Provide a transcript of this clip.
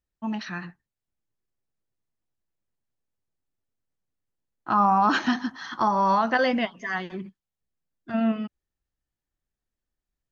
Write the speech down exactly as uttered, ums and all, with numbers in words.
ต้องไหมคะอ๋ออ๋อก็เลยเหนื่อยใจอืม